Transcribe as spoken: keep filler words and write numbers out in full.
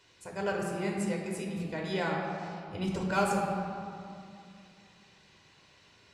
sacar la residencia, ¿qué significaría en estos casos?